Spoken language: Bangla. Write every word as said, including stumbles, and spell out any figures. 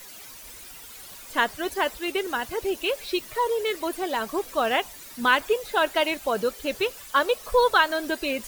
ছাত্রছাত্রীদের মাথা থেকে শিক্ষা ঋণের বোঝা লাঘব করার মার্কিন সরকারের পদক্ষেপে আমি খুব আনন্দ পেয়েছি।